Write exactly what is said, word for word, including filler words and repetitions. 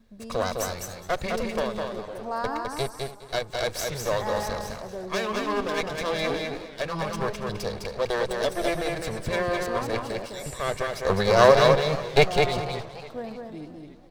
collapsing. A painting phone. It, it, I've, I've seen it all go south. I own a home and I can tell you, I know how much work it can take. Whether it's everyday maintenance and repairs, or making projects a reality, it can be